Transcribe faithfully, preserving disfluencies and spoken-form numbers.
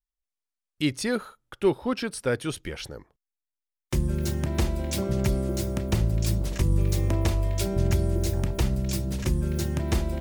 и тех, кто хочет стать успешным.